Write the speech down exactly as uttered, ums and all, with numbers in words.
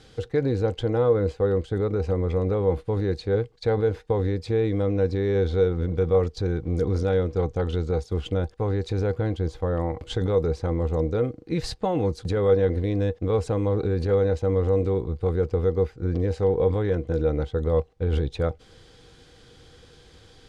Już kiedyś zaczynałem swoją przygodę samorządową w powiecie. Chciałbym w powiecie i mam nadzieję, że wyborcy uznają to także za słuszne, w powiecie zakończyć swoją przygodę samorządem i wspomóc działania gminy, bo samo, działania samorządu powiatowego nie są obojętne dla naszego życia.